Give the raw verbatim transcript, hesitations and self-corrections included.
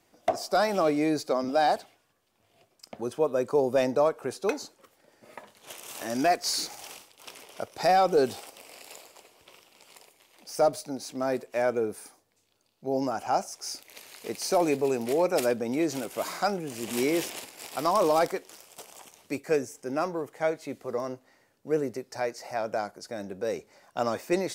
The stain I used on that was what they call Van Dyke crystals, and that's a powdered substance made out of walnut husks. It's soluble in water. They've been using it for hundreds of years, and I like it because the number of coats you put on really dictates how dark it's going to be. And I finished